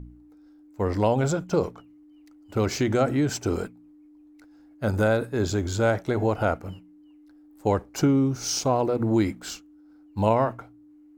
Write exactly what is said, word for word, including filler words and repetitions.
for as long as it took until she got used to it. And that is exactly what happened. For two solid weeks, Mark